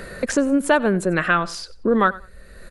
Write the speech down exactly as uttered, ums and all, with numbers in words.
Sixes and sevens in the house, remark.